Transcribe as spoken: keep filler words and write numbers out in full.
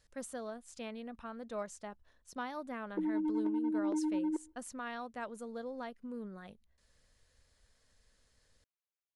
Priscilla, standing upon the doorstep, smiled down on her blooming girl's face, a smile that was a little like moonlight.